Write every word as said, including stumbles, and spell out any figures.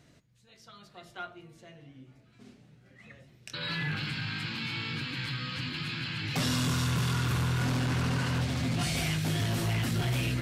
This next song is called Stop the Insanity. Okay.